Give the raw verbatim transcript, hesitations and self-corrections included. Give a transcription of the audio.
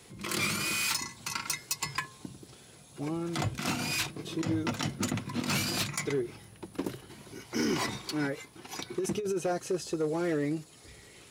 One, two, three. Alright, this gives us access to the wiring